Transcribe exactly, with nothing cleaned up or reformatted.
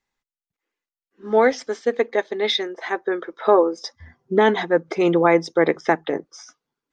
More specific definitions have been proposed; none have obtained widespread acceptance.